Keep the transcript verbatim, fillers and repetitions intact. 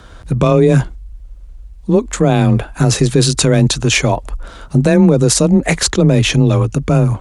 The bowyer looked round as his visitor entered the shop, and then with a sudden exclamation lowered the bow.